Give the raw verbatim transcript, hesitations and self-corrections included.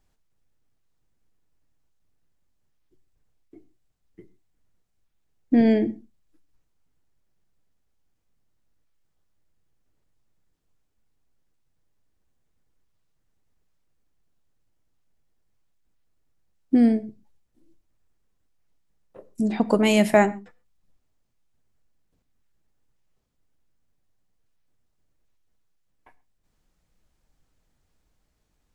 امم. امم. الحكومية فعلا.